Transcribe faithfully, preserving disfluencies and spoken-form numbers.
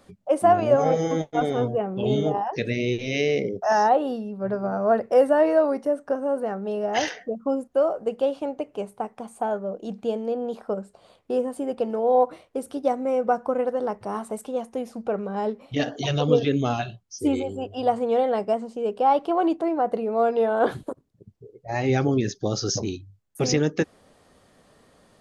He sabido muchas cosas de No, ¿cómo amigas. crees? Ay, por favor, he sabido muchas cosas de amigas, de justo de que hay gente que está casado y tienen hijos y es así de que no, es que ya me va a correr de la casa, es que ya estoy súper mal. Ya, ya andamos bien mal. Sí, sí, sí, Sí. y la señora en la casa así de que, ay, qué bonito mi matrimonio. Ay, amo a mi esposo, sí. Por si Sí, no te...